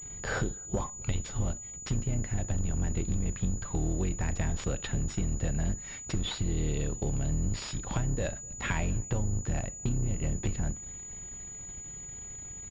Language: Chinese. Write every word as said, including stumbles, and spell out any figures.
渴望。没错，今天卡班纽曼的音乐拼图为大家所呈现的呢，就是我们喜欢的台东的音乐人，非常